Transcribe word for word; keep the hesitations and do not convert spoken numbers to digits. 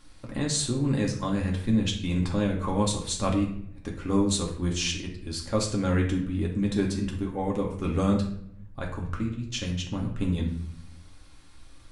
As soon as I had finished the entire course of study, at the close of which it is customary to be admitted into the order of the learned, I completely changed my opinion.